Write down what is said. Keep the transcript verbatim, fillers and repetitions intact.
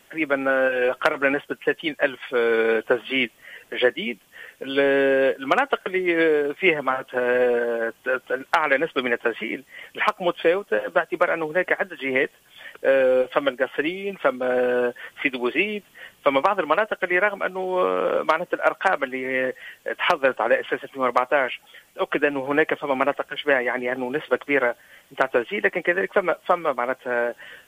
تقريبا قرب لنسبة ثلاثين ألف تسجيل جديد. المناطق اللي فيها معناتها أعلى نسبة من التسجيل الحق متفاوتة، باعتبار أن هناك عدة جهات، فما القصرين، فما سيدي بوزيد، فما بعض المناطق اللي رغم أنه معناتها الأرقام اللي تحضرت على أساس ألفين وأربعة عشر تأكد أنه هناك فما مناطق أشباه، يعني أنه نسبة كبيرة نتاع التسجيل، لكن كذلك فما فما معناتها